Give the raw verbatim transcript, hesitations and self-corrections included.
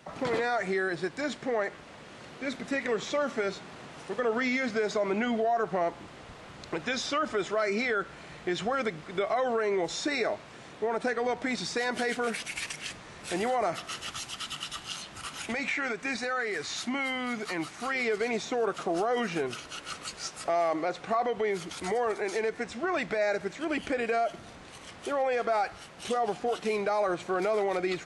point out here is at this point, this particular surface, we're going to reuse this on the new water pump. But this surface right here is where the, the O-ring will seal. You want to take a little piece of sandpaper and you want to make sure that this area is smooth and free of any sort of corrosion. Um, that's probably more, and, and if it's really bad, if it's really pitted up, they're only about twelve or fourteen dollars for another one of these